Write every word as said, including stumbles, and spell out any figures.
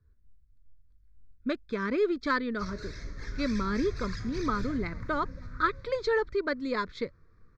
મેં ક્યારેય વિચાર્યું નહોતું કે મારી કંપની મારું લેપટોપ આટલી ઝડપથી બદલી આપશે.